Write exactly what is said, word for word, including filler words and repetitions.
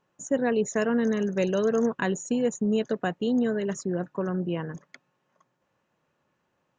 Se realizaron en el Velódromo Alcides Nieto Patiño de la ciudad colombiana.